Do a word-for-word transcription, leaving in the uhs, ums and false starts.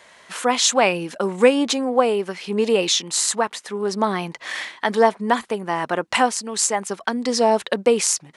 A fresh wave, a raging wave of humiliation swept through his mind, and left nothing there but a personal sense of undeserved abasement